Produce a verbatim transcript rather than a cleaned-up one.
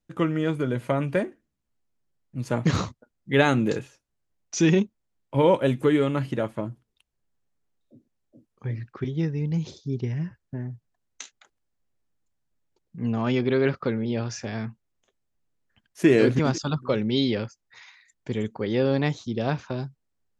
colmillos de elefante, o sea, grandes, Sí. o el cuello de una jirafa. O el cuello de una jirafa. No, yo creo que los colmillos, o sea, Sí, de última son los definitivamente. colmillos, pero el cuello de una jirafa.